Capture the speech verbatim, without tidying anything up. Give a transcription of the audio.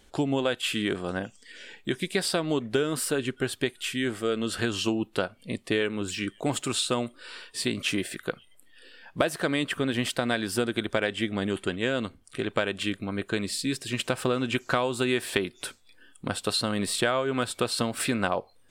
cumulativa, né? E o que que essa mudança de perspectiva nos resulta em termos de construção científica? Basicamente, quando a gente está analisando aquele paradigma newtoniano, aquele paradigma mecanicista, a gente está falando de causa e efeito. Uma situação inicial e uma situação final.